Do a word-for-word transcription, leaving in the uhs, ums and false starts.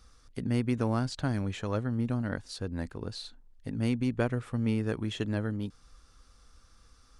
"It may be the last time we shall ever meet on earth," said Nicholas. "It may be better for me that we should never meet."